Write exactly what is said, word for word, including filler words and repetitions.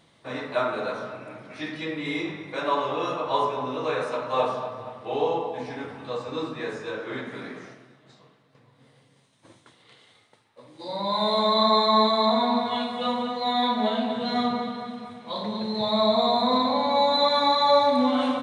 emreder. Çirkinliği, fenalığı ve azgınlığı da yasaklar. O düşünüp tutasınız diye size öğüt veriyor. Allah!